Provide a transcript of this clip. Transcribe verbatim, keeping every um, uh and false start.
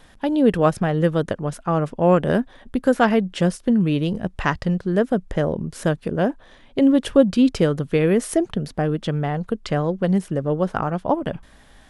I knew it was my liver that was out of order because I had just been reading a patent liver pill circular in which were detailed the various symptoms by which a man could tell when his liver was out of order.